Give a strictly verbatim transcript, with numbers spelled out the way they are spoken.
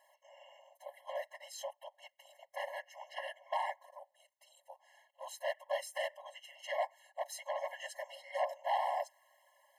tra virgolette, dei sotto-obiettivi per raggiungere il macro-obiettivo, lo step by step, così ci diceva la psicologa Francesca Migliornas.